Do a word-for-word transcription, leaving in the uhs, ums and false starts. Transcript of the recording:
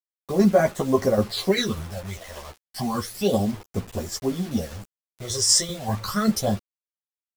Going back to look at our trailer that we have for our film, The Place Where You Live, there's a scene where content